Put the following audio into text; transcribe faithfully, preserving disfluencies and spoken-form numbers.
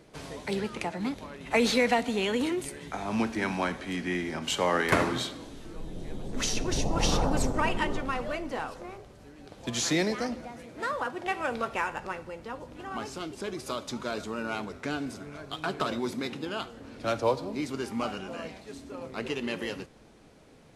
Are you with the government? Are you here about the aliens? I'm with the N Y P D. I'm sorry, I was... Whoosh, whoosh, whoosh. It was right under my window. Did you see anything? No, I would never look out at my window. You know, my son said he saw two guys running around with guns. I, I thought he was making it up. Can I talk to him? He's with his mother today. I get him every other...